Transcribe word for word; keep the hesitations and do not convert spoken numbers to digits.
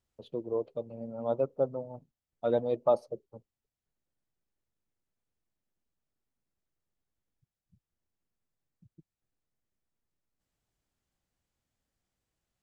उसको ग्रोथ करने में मैं मदद कर दूंगा, अगर मेरे पास सकता हूँ।